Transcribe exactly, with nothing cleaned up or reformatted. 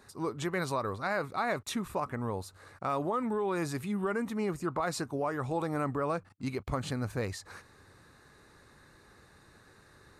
Look, Japan has a lot of rules. I have I have two fucking rules. Uh, one rule is if you run into me with your bicycle while you're holding an umbrella, you get punched in the face.